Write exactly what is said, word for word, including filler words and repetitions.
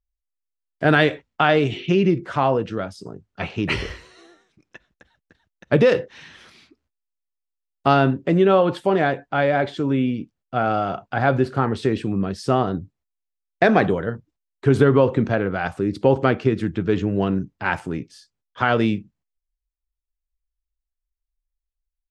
And I, I hated college wrestling. I hated it. I did. Um, and you know, it's funny. I, I actually, uh, I have this conversation with my son and my daughter, because they're both competitive athletes. Both my kids are Division One athletes, highly